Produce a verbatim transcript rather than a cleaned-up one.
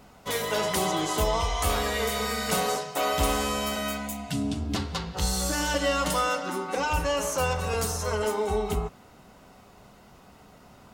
Séria madrugada essa canção.